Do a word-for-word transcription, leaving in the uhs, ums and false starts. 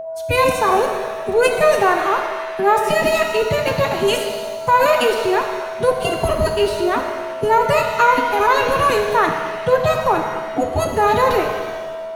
Spain ᱥᱟᱶ ᱵᱳᱭᱠᱟᱞ ᱫᱟᱨᱦᱟ Russia ᱨᱮᱭᱟᱜ ᱮᱴᱟᱜ ᱮᱴᱟᱜ ᱦᱤᱸᱥ ᱛᱟᱞᱟ ᱮᱥᱤᱭᱟ ᱫᱚᱠᱷᱤᱱ ᱯᱩᱨᱵᱚ ᱮᱥᱤᱭᱟ ᱞᱟᱫᱟᱠᱷ ᱟᱨ ᱮᱢᱟᱱ ᱵᱩᱨᱩ ᱞᱮᱠᱟᱱ ᱴᱚᱴᱷᱟ ᱠᱷᱚᱱ ᱩᱯᱚᱫᱟᱨᱟ ᱨᱮ